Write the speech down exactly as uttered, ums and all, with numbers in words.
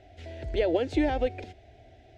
But yeah, once you have like